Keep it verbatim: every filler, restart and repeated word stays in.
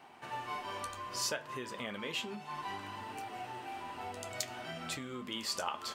set his animation to be stopped.